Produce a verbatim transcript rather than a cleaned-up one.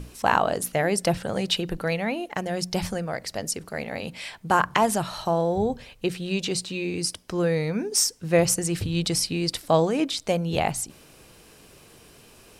flowers. There is definitely cheaper greenery and there is definitely more expensive greenery. But as a whole, if you just used blooms versus if you just used foliage, then yes,